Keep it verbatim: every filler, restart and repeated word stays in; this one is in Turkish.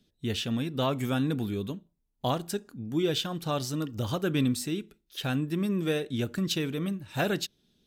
yaşamayı daha güvenli buluyordum. Artık bu yaşam tarzını daha da benimseyip kendimin ve yakın çevremin her açıdan